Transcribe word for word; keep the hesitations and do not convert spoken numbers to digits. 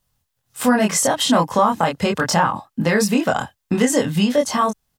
For an exceptional cloth like paper towel, there's Viva. Visit Viva Towels.